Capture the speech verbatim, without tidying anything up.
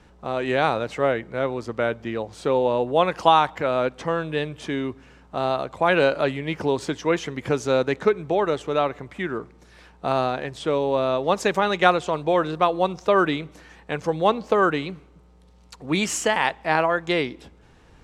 Uh, yeah, that's right. That was a bad deal. So uh, one o'clock uh, turned into uh, quite a, a unique little situation because uh, they couldn't board us without a computer. Uh, and so uh, once they finally got us on board, it was about one thirty. And from one thirty, we sat at our gate